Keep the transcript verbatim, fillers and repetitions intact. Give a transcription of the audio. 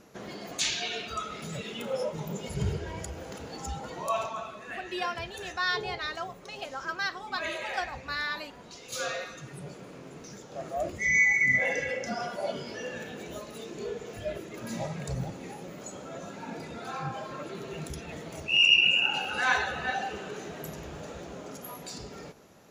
คนเดียวอะไรนี่ในบ้านเนี่ยนะแล้วไม่เห็นหรอกอาม่าเขาก็บางทีก็เดินออกมาเลย